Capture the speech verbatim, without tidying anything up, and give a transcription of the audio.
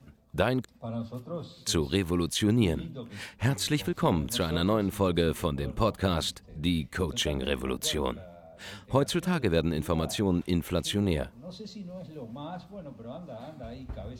dein zu revolutionieren. Herzlich willkommen zu einer neuen Folge von dem Podcast Die Coaching-Revolution. Heutzutage werden Informationen inflationär.